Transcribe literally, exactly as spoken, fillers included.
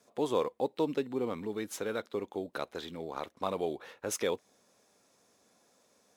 Pozor, o tom teď budeme mluvit s redaktorkou Kateřinou Hartmanovou. Hezké od...